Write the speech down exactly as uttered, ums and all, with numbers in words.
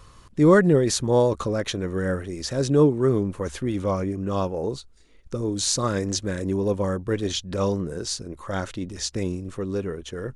The ordinary small collection of rarities has no room for three-volume novels, those signs manual of our British dullness and crafty disdain for literature.